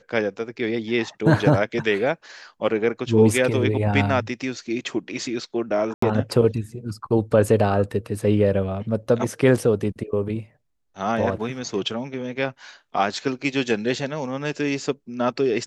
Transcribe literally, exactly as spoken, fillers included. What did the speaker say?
रखा जाता था कि भैया ये स्टोव जला के देगा, और अगर कुछ वो हो गया इसके तो एक लिए, पिन हाँ। आती थी उसकी छोटी सी, उसको डाल के हाँ, ना। छोटी सी उसको ऊपर से डालते थे, सही कह रहे हो आप, मतलब अब स्किल्स होती थी वो भी। हाँ यार, बहुत। वही मैं सोच रहा हूँ कि मैं क्या, आजकल की जो जनरेशन है उन्होंने तो ये सब ना तो इस